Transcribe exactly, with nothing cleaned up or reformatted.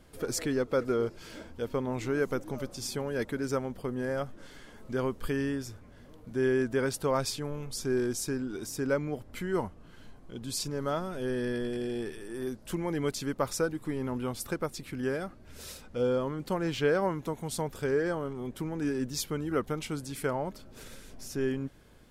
Parce qu'il n'y a pas de, il n'y a pas d'enjeu, il n'y a pas de compétition, il n'y a que des avant-premières, des reprises, des, des restaurations. C'est, c'est, c'est l'amour pur du cinéma et, et tout le monde est motivé par ça. Du coup, il y a une ambiance très particulière, euh, en même temps légère, en même temps concentrée. En même, tout le monde est, est disponible à plein de choses différentes. C'est une